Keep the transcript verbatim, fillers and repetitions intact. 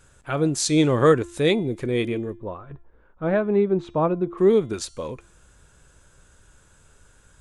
"Haven't seen or heard a thing," the Canadian replied. "I haven't even spotted the crew of this boat."